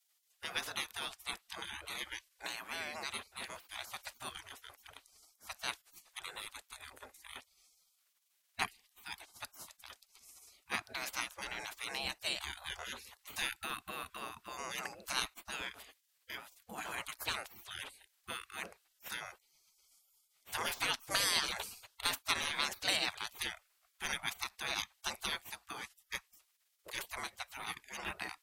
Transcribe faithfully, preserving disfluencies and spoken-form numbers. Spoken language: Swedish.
Jag vet att det inte alltid är det. Nej, jag var ju yngre. Det var för att sätta på den framför det. Så att jag hade nöjdet till jag kan säga. Ja, så är det. Så att sätta. Ja, det är starkt med nu när jag finner att det är. Och, och, och, och man grepp oerhörda känslor. Och, och, som, som har följt med en resten av ens liv. På något sätt. Och jag tänkte också på att ganska mycket tror jag undrade